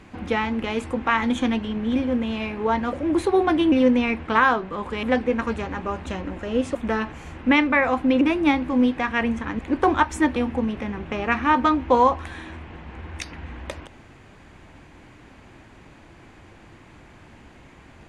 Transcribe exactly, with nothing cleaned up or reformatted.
dyan, guys, kung paano siya naging millionaire. One of, kung gusto mo maging millionaire club, okay? Vlog din ako dyan about dyan, okay? So, the member of me, ganyan, kumita ka rin sa kanila. Itong apps na ito yung kumita ng pera. Habang po,